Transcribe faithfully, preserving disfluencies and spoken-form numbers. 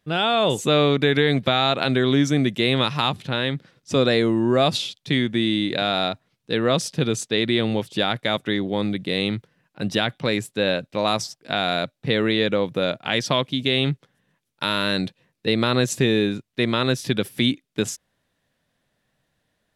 No. So they're doing bad and they're losing the game at halftime. So they rush to the uh, they rush to the stadium with Jack after he won the game. And Jack plays the, the last uh, period of the ice hockey game. And they managed to they managed to defeat this